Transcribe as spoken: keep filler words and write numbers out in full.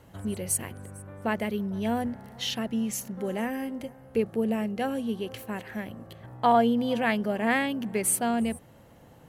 میرسد و در این میان شبیست بلند به بلندای یک فرهنگ، آینی رنگارنگ به سان